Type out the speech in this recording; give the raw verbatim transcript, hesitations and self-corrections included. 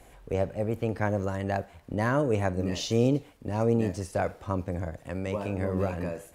We have everything kind of lined up. Now we have the Next. machine. Now we need Next. to start pumping her and making what her run.